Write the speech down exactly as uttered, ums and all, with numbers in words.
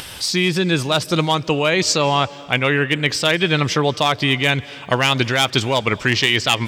Season is less than a month away, so uh, I know you're getting excited, and I'm sure we'll talk to you again around the draft as well, but appreciate you stopping by.